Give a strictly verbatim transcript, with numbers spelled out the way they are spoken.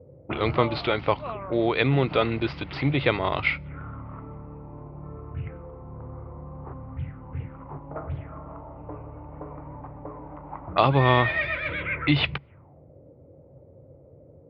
Und irgendwann bist du einfach O M und dann bist du ziemlich am Arsch. Aber ich